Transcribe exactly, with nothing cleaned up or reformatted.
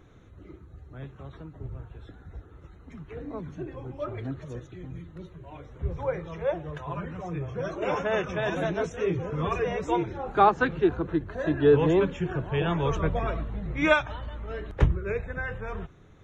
My custom cover just. Կասը չի խփի քցի գերին։ Ոչ չի խփեին, ոչ պետք։